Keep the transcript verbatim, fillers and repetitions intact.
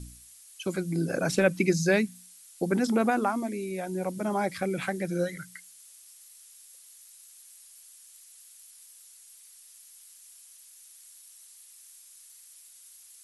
شوف الأسئلة بتيجي إزاي. وبالنسبة بقى للعملي يعني ربنا معاك، خلي الحاجة تدعي لك.